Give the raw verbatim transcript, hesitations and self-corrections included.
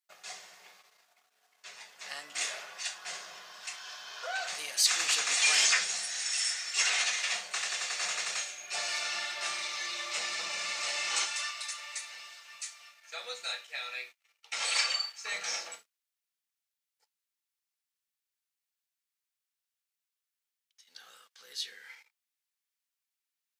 And uh, the uh, Scrooge will be playing. Someone's not counting. Six. You know, plays your